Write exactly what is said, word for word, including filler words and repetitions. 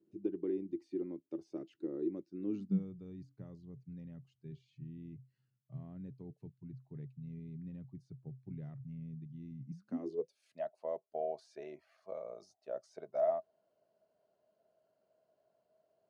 дали бъде индексирано от търсачка, имате нужда да изказват мнения, ако щеш, и а, не толкова политкоректни мнения, които са по-популярни, да ги изказват в някаква по-сейф а, за тях среда.